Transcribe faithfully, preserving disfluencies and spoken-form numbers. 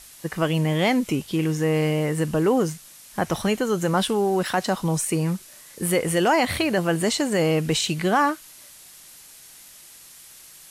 זה כבר אינרנטי, כאילו זה, זה בלוז. התוכנית הזאת זה משהו אחד שאנחנו עושים. זה, זה לא היחיד, אבל זה שזה בשגרה,